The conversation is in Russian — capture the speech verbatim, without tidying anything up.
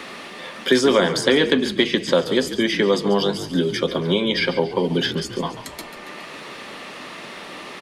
Призываем Совет обеспечить соответствующие возможности для учета мнений широкого большинства.